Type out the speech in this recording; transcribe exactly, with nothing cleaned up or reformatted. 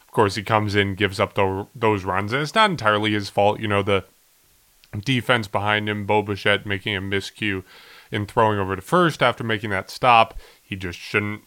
Of course, he comes in, gives up the, those runs, and it's not entirely his fault. You know, the defense behind him, Bo Bichette making a miscue in throwing over to first after making that stop. He just shouldn't